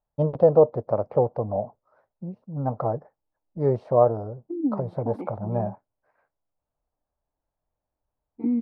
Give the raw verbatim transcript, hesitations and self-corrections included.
任天堂って言ったら京都の、いなんか、由緒あるうん、会社ですそうですね。からね。うん。